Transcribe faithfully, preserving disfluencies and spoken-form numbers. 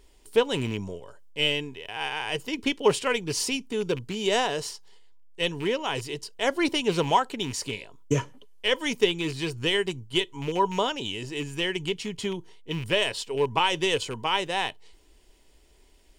filling anymore. And I think people are starting to see through the B S and realize it's everything is a marketing scam. Yeah. Everything is just there to get more money, is is there to get you to invest or buy this or buy that.